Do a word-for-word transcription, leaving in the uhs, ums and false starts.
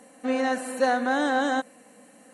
من السماء